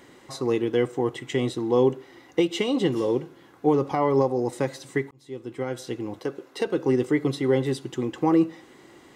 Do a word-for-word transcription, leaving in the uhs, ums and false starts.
oscillator, therefore to change the load. A change in load or the power level affects the frequency of the drive signal. Typ- typically the frequency ranges between twenty